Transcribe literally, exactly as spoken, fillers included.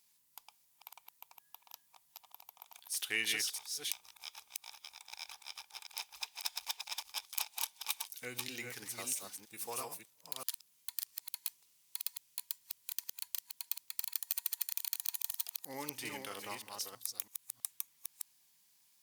Strategisch. Die linken Tasten. Die Vorder- und die hintere Taste.